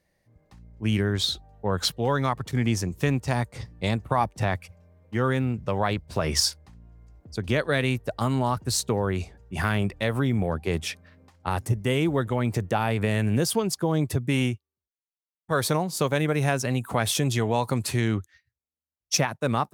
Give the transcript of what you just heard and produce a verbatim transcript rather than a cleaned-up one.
leaders or exploring opportunities in fintech and prop tech, you're in the right place. So get ready to unlock the story behind every mortgage. Uh, today, we're going to dive in, and this one's going to be personal. So if anybody has any questions, you're welcome to chat them up